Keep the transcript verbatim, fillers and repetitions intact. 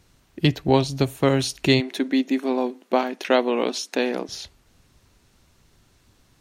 It was the first game to be developed by Traveller's Tales.